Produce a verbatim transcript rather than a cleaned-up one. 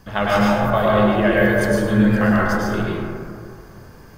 and how to modify any edits within the context of the game.